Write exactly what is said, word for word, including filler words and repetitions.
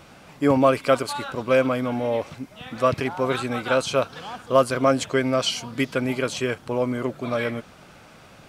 Imamo malih kadrovskih problema, imamo dva, tri povređena igrača. Lazar Mandić koji je naš bitan igrač je polomio ruku na jednoj